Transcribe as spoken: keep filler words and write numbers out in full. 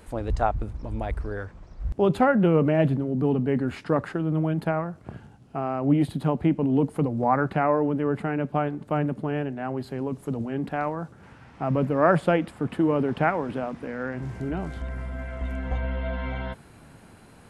definitely the top of, of my career. Well, it's hard to imagine that we'll build a bigger structure than the wind tower. Uh, we used to tell people to look for the water tower when they were trying to find, find a plan, and now we say look for the wind tower. Uh, but there are sites for two other towers out there, and who knows?